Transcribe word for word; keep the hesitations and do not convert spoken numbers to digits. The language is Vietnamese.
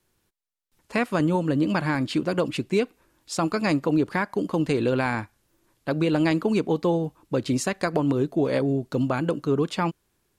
Thép và nhôm là những mặt hàng chịu tác động trực tiếp, song các ngành công nghiệp khác cũng không thể lơ là. Đặc biệt là ngành công nghiệp ô tô bởi chính sách carbon mới của e u cấm bán động cơ đốt trong.